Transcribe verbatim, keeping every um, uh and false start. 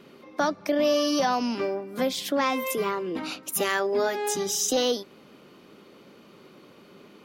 pokryjomu wyszła z jamy, chciało ci się